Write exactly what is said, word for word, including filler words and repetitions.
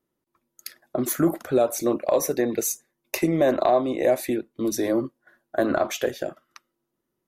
Am Flugplatz lohnt außerdem das Kingman Army Airfield Museum einen Abstecher.